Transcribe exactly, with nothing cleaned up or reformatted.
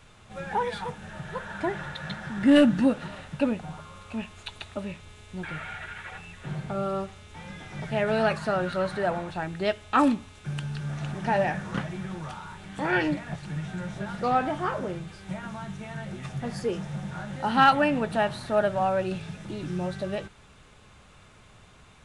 Oh, shit. Come here. Good boy. Come here. Come here. Over here. Okay. Uh. Okay, I really like celery, so let's do that one more time. Dip. Um. Okay, there. Let's go on to hot wings. Let's see. A hot wing, which I've sort of already eaten most of it.